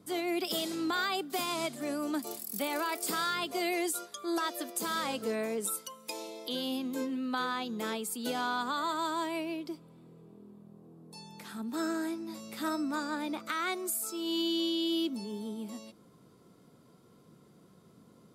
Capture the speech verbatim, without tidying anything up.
In my bedroom, there are tigers, lots of tigers, in my nice yard. Come on, come on and see me.